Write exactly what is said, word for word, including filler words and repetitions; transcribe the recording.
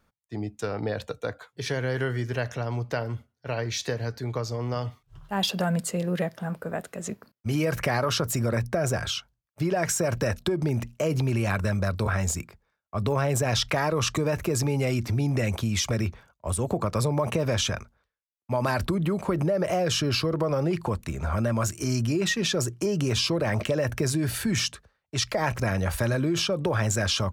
ti mit mértetek. És erre egy rövid reklám után rá is térhetünk azonnal. Társadalmi célú reklám következik. Miért káros a cigarettázás? Világszerte több mint egy milliárd ember dohányzik. A dohányzás káros következményeit mindenki ismeri, az okokat azonban kevesen. Ma már tudjuk, hogy nem elsősorban a nikotin, hanem az égés és az égés során keletkező füst és kátránya felelős a dohányzással